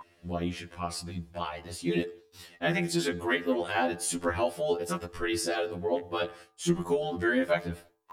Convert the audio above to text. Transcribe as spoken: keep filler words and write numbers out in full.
why you should possibly buy this unit. And I think it's just a great little ad. It's super helpful. It's not the prettiest ad in the world, but super cool and very effective.